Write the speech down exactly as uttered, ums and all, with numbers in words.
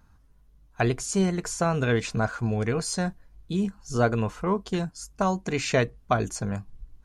Алексей Александрович нахмурился и, загнув руки, стал трещать пальцами.